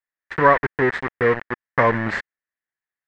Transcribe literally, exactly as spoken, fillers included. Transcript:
throughout the course of the film, it becomes